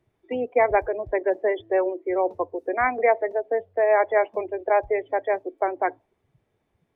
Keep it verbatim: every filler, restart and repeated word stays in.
chiar dacă nu se găsește un sirop făcut în Anglia, se găsește aceeași concentrație și aceeași substanță